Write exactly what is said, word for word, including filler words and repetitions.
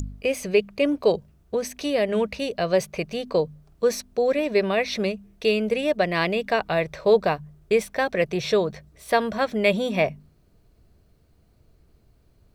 इस विक्टिम को, उसकी अनूठी अवस्थिति को, उस पूरे विमर्श में, केंद्रीय बनाने का अर्थ होगा, इसका प्रतिशोध, संभव नहीं है।